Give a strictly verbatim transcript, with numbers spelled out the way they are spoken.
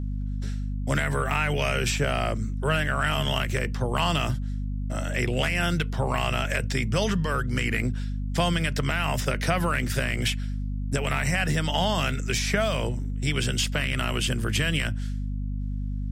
whenever I was uh, running around like a piranha, uh, a land piranha at the Bilderberg meeting, foaming at the mouth, uh, covering things, that when I had him on the show, he was in Spain, I was in Virginia,